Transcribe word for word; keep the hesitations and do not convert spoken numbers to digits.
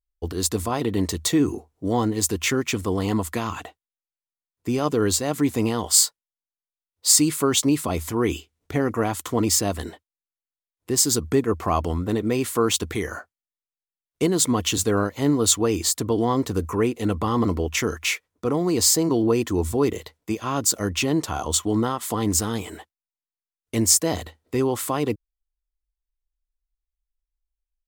is divided into two. One is the Church of the Lamb of God. The other is everything else. See First Nephi three, paragraph twenty-seven. This is a bigger problem than it may first appear. Inasmuch as there are endless ways to belong to the great and abominable church, but only a single way to avoid it, the odds are Gentiles will not find Zion. Instead, they will fight against